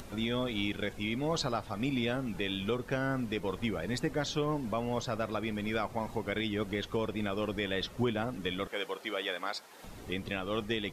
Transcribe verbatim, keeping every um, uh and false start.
Y recibimos a la familia del Lorca Deportiva. En este caso vamos a dar la bienvenida a Juanjo Carrillo, que es coordinador de la escuela del Lorca Deportiva y además entrenador del equipo.